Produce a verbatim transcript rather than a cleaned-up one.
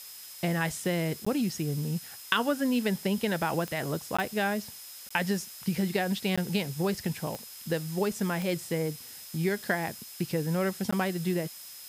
And I said, what do you see in me? I wasn't even thinking about what that looks like, guys. I just, because you got to understand, again, voice control. The voice in my head said, you're crap, because in order for somebody to do that,